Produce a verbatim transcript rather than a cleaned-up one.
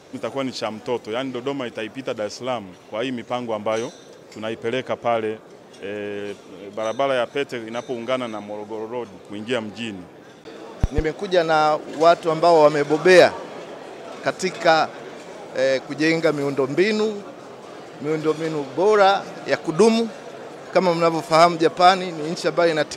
itakuwa ni cha mtoto. Yaani Dodoma itaipita Dar es Salaam kwa hii mipango ambayo tunaipeleka pale e, barabara ya Pete inapoungana na Morogoro Road kuingia mjini. Nimekuja na watu ambao wamebobea katika e, kujenga miundombinu, miundombinu bora ya kudumu. Kama mnavyofahamu, Japani ni nchi ambayo ina